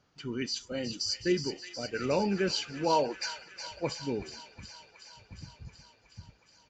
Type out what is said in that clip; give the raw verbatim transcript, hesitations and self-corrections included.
to his friend's stable by the longest route possible.